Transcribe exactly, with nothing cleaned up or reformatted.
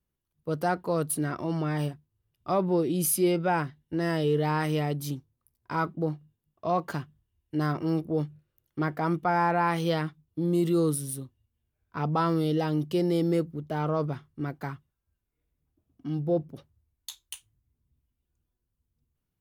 Port Harcourt na Ụmụahịa. Ọ bụ isi ebe a na-ere ahịa ji, akpụ, ọka na nkwụ. Maka mpaghara ahịa mmiri ozuzo agbanweela nke na-emepụta rọba maka mbupụ.